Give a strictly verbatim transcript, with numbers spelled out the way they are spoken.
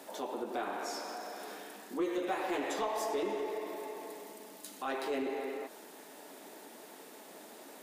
top of the balance. With the backhand topspin, I can